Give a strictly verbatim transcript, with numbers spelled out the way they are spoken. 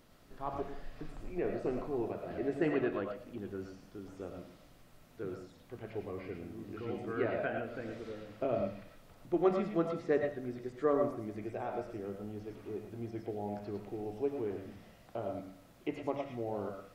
Top, you know, there's something cool about that. In the same way that, like, you know, those those um, those perpetual motion machines, yeah, kind of things that are. Um, but once you've once you've said that the music is drones, the music is atmosphere, the music it, the music belongs to a pool of liquid, um, it's much more